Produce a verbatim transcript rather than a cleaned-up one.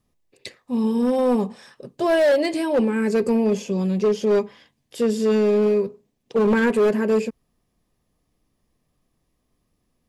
哦，对，那天我妈还在跟我说呢，就说就是我妈觉得她的胸